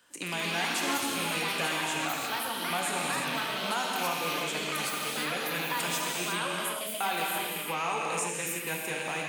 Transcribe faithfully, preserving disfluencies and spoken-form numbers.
עם העיניים שלך ועם הידיים שלך. מה זה אומר? מה את רואה ברגע שאני מסתכלת? ואני רוצה שתגידי, א', וואו, איזה כיף הגעתי הבית.